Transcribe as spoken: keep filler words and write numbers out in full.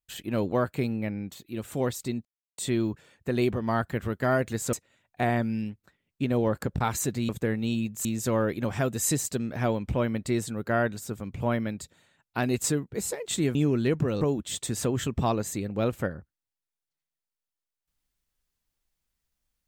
you know, working and, you know, forced into the labour market regardless of, um, you know, or capacity of their needs, or, you know, how the system, how employment is, and regardless of employment. And it's a, essentially a neoliberal approach to social policy and welfare.